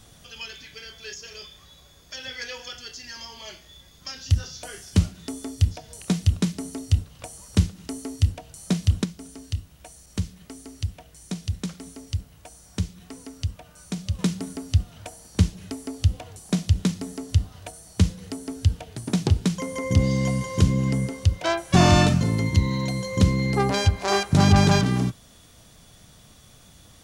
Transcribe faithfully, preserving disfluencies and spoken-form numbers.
The money pick when they play sell. And they really over to a tiny amount, man. Man, Jesus Christ, man.